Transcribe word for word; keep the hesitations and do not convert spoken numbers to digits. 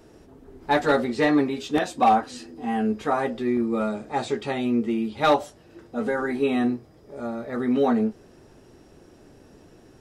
After I've examined each nest box and tried to uh, ascertain the health of every hen uh, every morning,